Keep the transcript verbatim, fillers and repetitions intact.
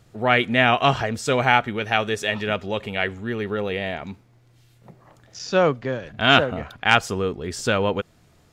right now. Oh, I'm so happy with how this ended up looking. I really, really am. So good. Uh-huh. So good. Absolutely. So what? Uh,